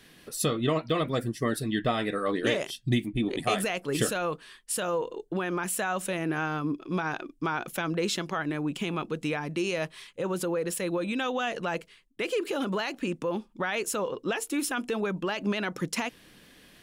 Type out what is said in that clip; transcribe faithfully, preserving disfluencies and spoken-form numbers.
So you don't don't have life insurance and you're dying at an earlier yeah. age, leaving people behind. Exactly. Sure. So so when myself and um, my my foundation partner, we came up with the idea, it was a way to say, well, you know what? Like, they keep killing Black people, right? So let's do something where Black men are protected.